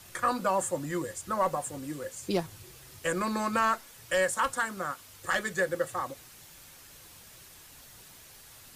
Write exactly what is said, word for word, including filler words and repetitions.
come down from U S. Now about from U S. Yeah. And no no na eh that time na private jet never farm.